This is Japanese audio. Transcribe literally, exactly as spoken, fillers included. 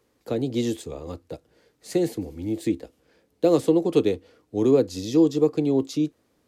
かに技術は上がった。センスも身についた。だがそのことで俺は自情自爆に陥っ